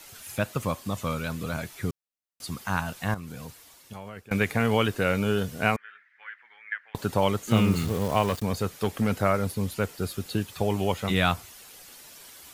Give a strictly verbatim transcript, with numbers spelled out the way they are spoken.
fett att få öppna för ändå det här kul som är Anvil. Ja, verkligen. Det kan ju vara lite nu. Anvil var ju på gång på åttiotalet sen, mm. så alla som har sett dokumentären som släpptes för typ tolv år sedan. Ja.